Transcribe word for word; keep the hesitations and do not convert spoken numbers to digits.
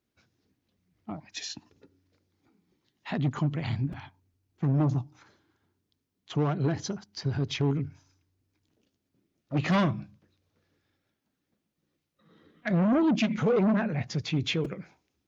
I just, how do you comprehend that for a mother to write a letter to her children? We can't. And what would you put in that letter to your children?